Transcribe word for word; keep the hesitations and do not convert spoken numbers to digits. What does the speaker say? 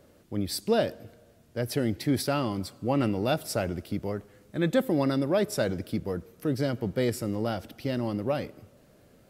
When you split, that's hearing two sounds, one on the left side of the keyboard and a different one on the right side of the keyboard. For example, bass on the left, piano on the right.